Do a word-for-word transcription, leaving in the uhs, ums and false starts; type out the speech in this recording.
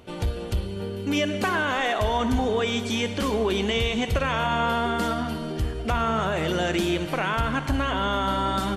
เมียนใต้อ่อนมวยจีตรุยเนตราได้ละเรียมปรารถนา